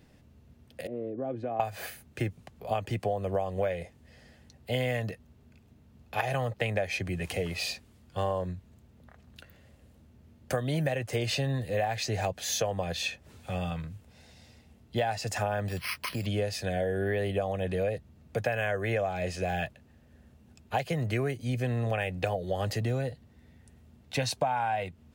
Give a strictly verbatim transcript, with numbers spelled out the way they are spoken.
it rubs off pe- on people in the wrong way. And I don't think that should be the case. Um, for me, meditation, it actually helps so much. Um, yes, at times it's tedious and I really don't want to do it. But then I realize that I can do it even when I don't want to do it, just by